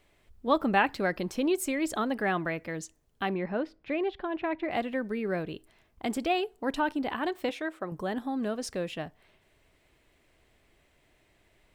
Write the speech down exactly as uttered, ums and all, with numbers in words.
Welcome back to our continued series on the Groundbreakers. I'm your host, drainage contractor editor Bree Rohde, and today we're talking to Adam Fisher from Glenholm, Nova Scotia.